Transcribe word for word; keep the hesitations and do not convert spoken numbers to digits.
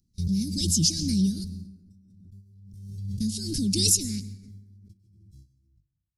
来回挤上奶油，把放口遮起来。